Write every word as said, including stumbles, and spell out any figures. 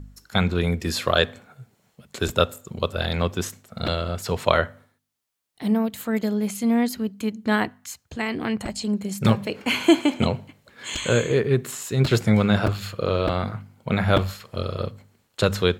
kind of doing this right. At least that's what I noticed uh, so far. A note for the listeners: we did not plan on touching this topic. No, no. Uh, it, it's interesting when I have uh, when I have uh, chats with